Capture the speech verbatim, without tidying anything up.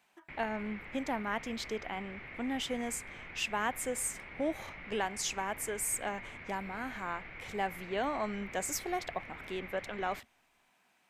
Ähm, hinter Martin steht ein wunderschönes, schwarzes, hochglanzschwarzes äh, Yamaha-Klavier, um das es vielleicht auch noch gehen wird im Laufe